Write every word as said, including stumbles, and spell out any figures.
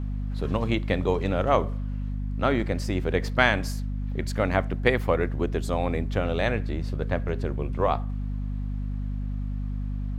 So no heat can go in or out. Now you can see if it expands, it's going to have to pay for it with its own internal energy, so the temperature will drop.